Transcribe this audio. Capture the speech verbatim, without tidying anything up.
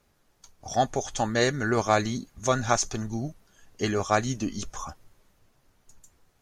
Remportant même le rallye Van Haspengouw et le rallye de Ypres.